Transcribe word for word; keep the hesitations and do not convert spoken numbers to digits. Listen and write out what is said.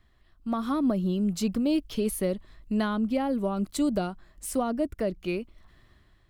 ਮਹਾਮਹਿਮ ਜਿਗਮੇ ਖੇਸਰ ਨਾਮਗਯਾਲ ਵਾਂਗਚੁਕ ਦਾ ਸਵਾਗਤ ਕਰਕੇ